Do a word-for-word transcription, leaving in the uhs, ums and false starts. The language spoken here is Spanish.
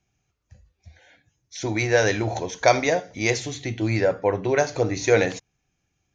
Su vida de lujos cambia y es sustituida por duras condiciones.